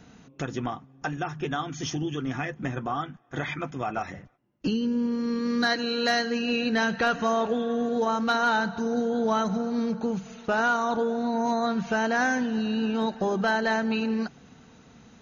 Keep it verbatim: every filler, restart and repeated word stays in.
तर्जुमा, अल्लाह के नाम से शुरू जो निहायत मेहरबान रहमत वाला है। इन्नल्लज़ीना कफ़रू व मातू व हुम कुफ़्फ़ारुन फलन युक़बल मिन